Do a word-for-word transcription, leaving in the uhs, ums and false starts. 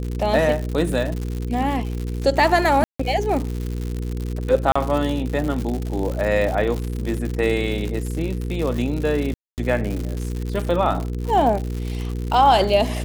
Então, é, assim... pois é. Ai, tu tava na onde mesmo? Eu tava em Pernambuco. É, aí eu visitei Recife, Olinda e de Galinhas. Você já foi lá? Ah, olha,